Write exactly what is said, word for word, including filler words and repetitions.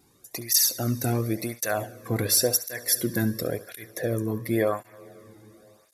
Estis antaŭvidita por sesdek studentoj pri teologio.